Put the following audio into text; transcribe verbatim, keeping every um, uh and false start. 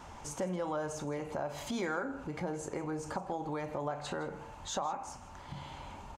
stimulus with uh, fear because it was coupled with electroshocks.